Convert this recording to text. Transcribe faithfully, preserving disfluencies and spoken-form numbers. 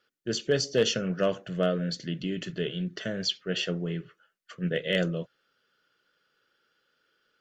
The space station rocked violently due to the intense pressure wave from the airlock.